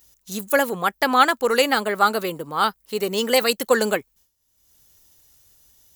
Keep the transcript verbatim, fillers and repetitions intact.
இவ்வளவு மட்டமான பொருளை நாங்கள் வாங்க வேண்டுமா? இதை நீங்களே வைத்துக் கொள்ளுங்கள்.